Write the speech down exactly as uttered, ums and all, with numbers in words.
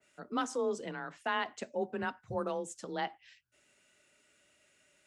muscles and our fat to open up portals to let